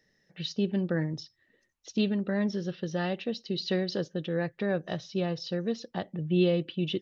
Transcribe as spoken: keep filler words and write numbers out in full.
Doctor Stephen Burns. Stephen Burns is a physiatrist who serves as the director of S C I service at the V A Puget